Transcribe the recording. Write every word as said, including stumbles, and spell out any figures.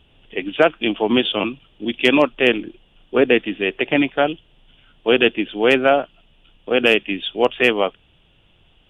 exact information, we cannot tell whether it is a technical, whether it is weather, whether it is whatever